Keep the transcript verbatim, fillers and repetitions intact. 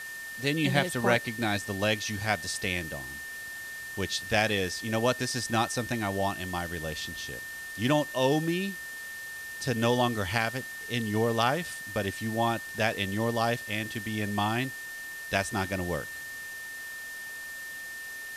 then you have to point. recognize the legs you have to stand on, which that is, you know what, this is not something I want in my relationship. You don't owe me to no longer have it in your life, but if you want that in your life and to be in mine, that's not going to work.